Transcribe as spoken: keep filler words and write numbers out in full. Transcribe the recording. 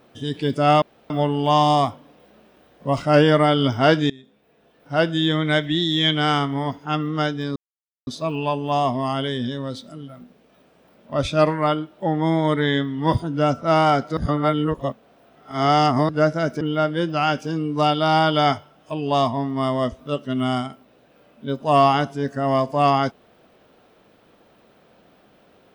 كتاب الله، وخير الهدي هدي نبينا محمد صلى الله عليه وسلم، وشر الأمور محدثاتها، محدثة كل بدعة ضلالة. اللهم وفقنا لطاعتك وطاعة